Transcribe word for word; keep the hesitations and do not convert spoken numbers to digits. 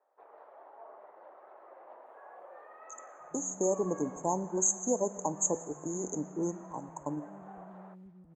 Ich werde mit dem Fernbus direkt am Z E B in Ulm ankommen.